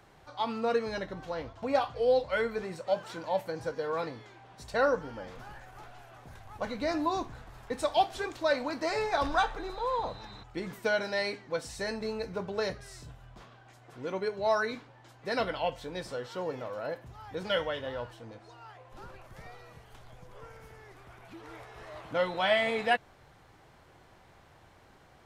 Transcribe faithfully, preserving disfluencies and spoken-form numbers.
I'm not even going to complain. We are all over this option offense that they're running. It's terrible, man. Like, again, look. It's an option play. We're there. I'm wrapping him up. Big third and eight. We're sending the blitz. A little bit worried. They're not going to option this, though. Surely not, right? There's no way they option this. No way. That